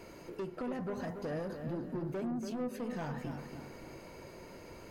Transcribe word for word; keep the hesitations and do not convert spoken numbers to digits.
et collaborateur de Gaudenzio Ferrari.